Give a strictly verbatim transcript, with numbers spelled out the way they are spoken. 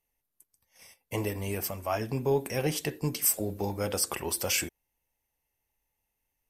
In der Nähe von Waldenburg errichteten die Frohburger das Kloster Schürt.